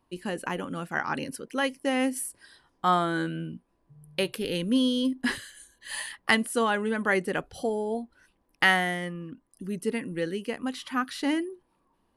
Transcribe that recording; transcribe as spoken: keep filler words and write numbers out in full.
because I don't know if our audience would like this, um, A K A me. And so I remember I did a poll and we didn't really get much traction.